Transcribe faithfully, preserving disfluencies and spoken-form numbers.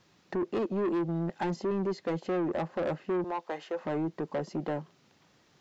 To aid you in answering this question, we offer a few more questions for you to consider.